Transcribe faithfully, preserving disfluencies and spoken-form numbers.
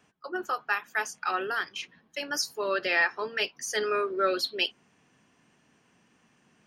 Open for breakfast or lunch, famous for their homemade cinnamon rolls make.